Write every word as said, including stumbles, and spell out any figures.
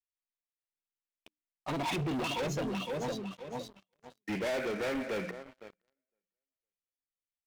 انا بحب اللحوسه اللحوسه اللحوسه دي بقى. ده ده ده